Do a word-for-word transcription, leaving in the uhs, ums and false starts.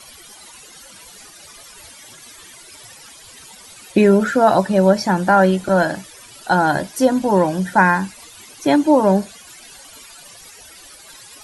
比如说 OK 我想到一个呃肩部绒发，肩部绒